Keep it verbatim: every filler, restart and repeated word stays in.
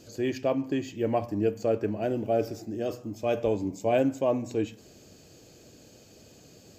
Seestammtisch. Ihr macht ihn jetzt seit dem einunddreißigsten ersten zweitausendzweiundzwanzig.